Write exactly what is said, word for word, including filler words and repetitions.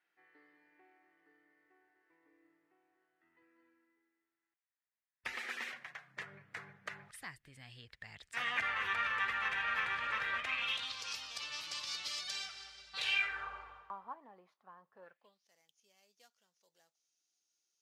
száztizenhét perc. A Hajnal István kör konferenciái gyakran foglalkoznak